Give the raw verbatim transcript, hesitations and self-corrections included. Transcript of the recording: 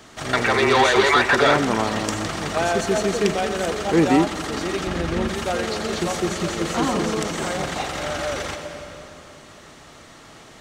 I'm coming your way, where am I to go? Sì, sì, sì, sì. Vedi? Sì, sì, sì, sì, sì.